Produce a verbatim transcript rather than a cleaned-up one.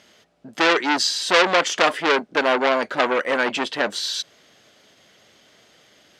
there is so much stuff here that I want to cover, and I just have